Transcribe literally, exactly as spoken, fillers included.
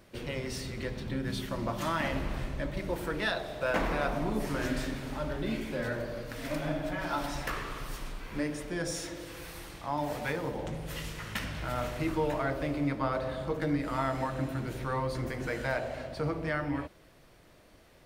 In case you get to do this from behind, and people forget that that movement underneath there, when that pass, makes this all available. Uh, people are thinking about hooking the arm, working for the throws and things like that. So hook the arm, work